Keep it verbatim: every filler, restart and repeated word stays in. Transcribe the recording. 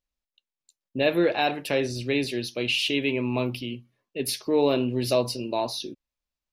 Never advertises razors by shaving a monkey. It's cruel and results in lawsuit.